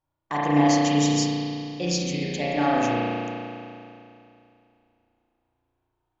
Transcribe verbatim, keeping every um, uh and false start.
at the Massachusetts Institute of Technology.